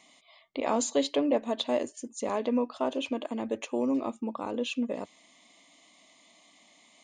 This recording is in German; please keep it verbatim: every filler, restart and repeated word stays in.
Die Ausrichtung der Partei ist sozialdemokratisch mit einer Betonung auf moralischen Werten.